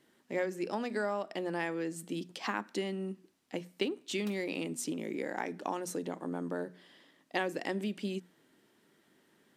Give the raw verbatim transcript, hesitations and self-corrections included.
Like, I was the only girl, and then I was the captain, I think, junior and senior year. I honestly don't remember. And I was the M V P.